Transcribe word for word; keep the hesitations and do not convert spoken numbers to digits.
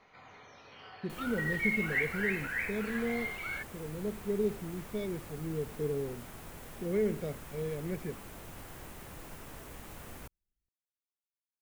Sé que la magia se maneja en la linterna, pero no me acuerdo si usa de sonido, pero lo voy a inventar. Eh, amnesia.